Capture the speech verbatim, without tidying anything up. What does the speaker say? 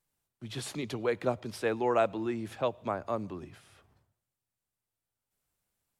We just need to wake up and say, Lord, I believe, help my unbelief.